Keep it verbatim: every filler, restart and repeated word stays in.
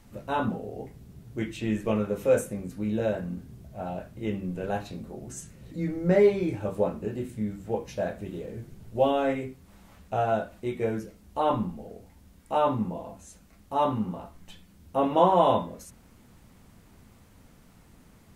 Amor, which is one of the first things we learn uh, in the Latin course, you may have wondered, if you've watched that video, why uh, it goes amor, amas, amat, amamus.